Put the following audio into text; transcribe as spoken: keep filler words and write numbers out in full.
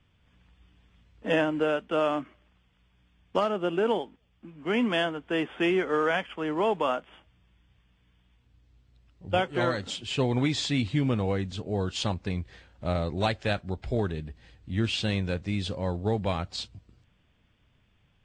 and that uh, a lot of the little green men that they see are actually robots. Doctor All right, so when we see humanoids or something uh, like that reported, you're saying that these are robots